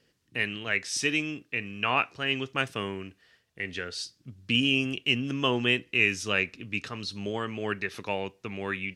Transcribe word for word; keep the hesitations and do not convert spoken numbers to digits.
and like sitting and not playing with my phone and just being in the moment is like, it becomes more and more difficult the more you